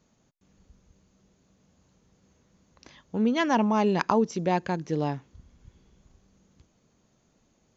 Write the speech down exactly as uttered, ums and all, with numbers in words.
у меня нормально а у тебя как дела